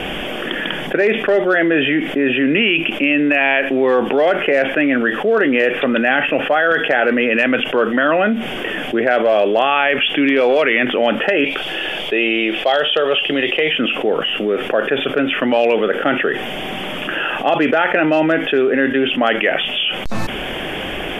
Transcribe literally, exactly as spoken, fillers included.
Today's program is is unique in that we're broadcasting and recording it from the National Fire Academy in Emmitsburg, Maryland. We have a live studio audience on tape, the Fire Service Communications course with participants from all over the country. I'll be back in a moment to introduce my guests.